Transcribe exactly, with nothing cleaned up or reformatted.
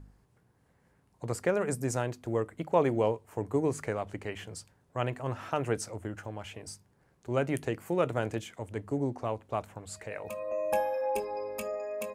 Autoscaler is designed to work equally well for Google Scale applications, running on hundreds of virtual machines, to let you take full advantage of the Google Cloud Platform scale.